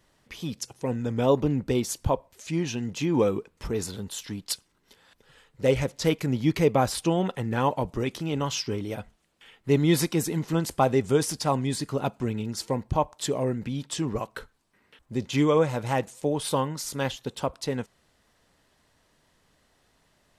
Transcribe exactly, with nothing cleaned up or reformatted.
Pete from the Melbourne-based pop fusion duo President Street. They have taken the U K by storm and now are breaking in Australia. Their music is influenced by their versatile musical upbringings from pop to R and B to rock. The duo have had four songs smash the top ten of